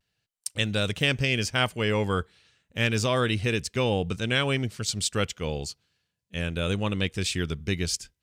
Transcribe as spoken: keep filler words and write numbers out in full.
And uh, the campaign is halfway over and has already hit its goal, but they're now aiming for some stretch goals. And uh, they want to make this year the biggest